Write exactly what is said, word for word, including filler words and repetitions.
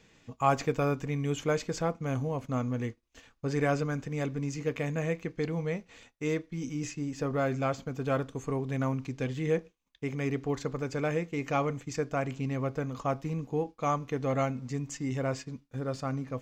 आज के ताज़ा तरीन न्यूज़ फ्लैश के साथ मैं हूं अफनान मलिक। वज़ीर आज़म एंथनी अल्बनीज़ी का कहना है कि पेरू में ए पी ई सी सबरा इजलास में तजारत को फ़रोग़ देना उनकी तरजीह है। एक नई रिपोर्ट से पता चला है कि इक्यावन फ़ीसद तारिकीन वतन ख़वातीन को काम के दौरान जिनसी हरासानी का